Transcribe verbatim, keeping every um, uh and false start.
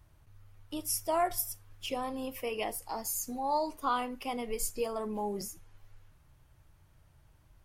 It stars Johnny Vegas, a small-time cannabis dealer Moz.